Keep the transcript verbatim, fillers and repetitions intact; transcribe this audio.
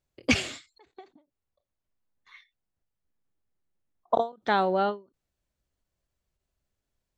Ô trời ơi!